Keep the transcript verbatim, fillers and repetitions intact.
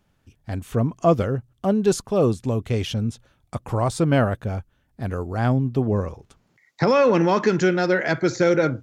and from other undisclosed locations across America and around the world. Hello, and welcome to another episode of